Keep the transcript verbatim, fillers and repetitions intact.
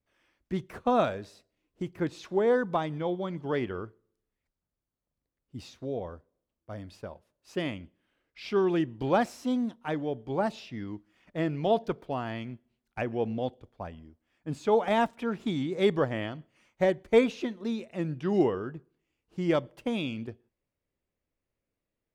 Because he could swear by no one greater, he swore by himself, saying, surely blessing I will bless you, and multiplying I will multiply you. And so after he, Abraham, had patiently endured, he obtained